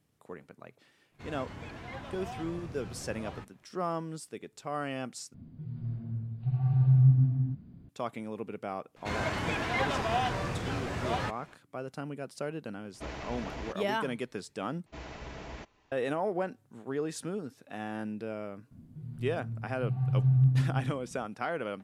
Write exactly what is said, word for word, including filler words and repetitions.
recording, but like, you know, go through the setting up of the drums, the guitar amps, talking a little bit about all that. What was it, two or three o'clock by the time we got started, and I was like, oh my word, yeah. Are we going to get this done? Uh, it all went really smooth, and uh, yeah, I had a, a I know I sound tired of it. I'm